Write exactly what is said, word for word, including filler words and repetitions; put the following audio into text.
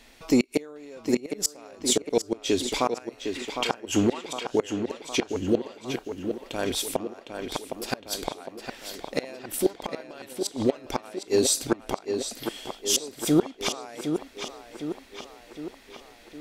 the area of the inside circle, which is pi, which is pi times one, which was one times five times five times pi, and four pi minus one pi is three pi. Is three pi. So three pi.